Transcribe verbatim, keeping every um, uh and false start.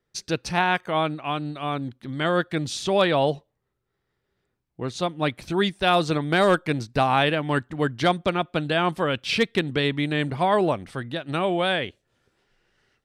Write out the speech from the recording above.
attack on, on, on American soil where something like three thousand Americans died, and we're, we're jumping up and down for a chicken baby named Harlan. Forget, no way.